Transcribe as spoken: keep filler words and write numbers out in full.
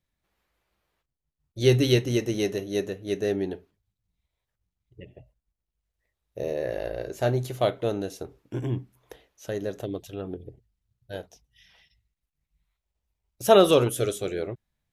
Yedi yedi yedi yedi yedi yedi eminim. Ee, sen iki farklı öndesin. Sayıları tam hatırlamıyorum. Evet. Sana zor bir soru soruyorum.